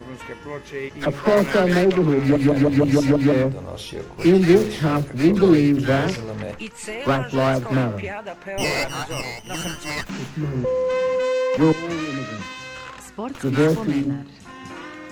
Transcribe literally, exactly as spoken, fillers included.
across our neighborhood. In this house, we believe that Black Lives Matter. You're all immigrants. Diversity